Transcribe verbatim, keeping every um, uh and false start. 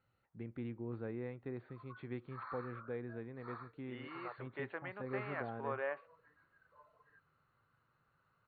bem perigoso aí, é interessante a gente ver que a gente pode ajudar eles ali, né? Mesmo que... Isso, porque também não tem ajudar, as florestas. Né?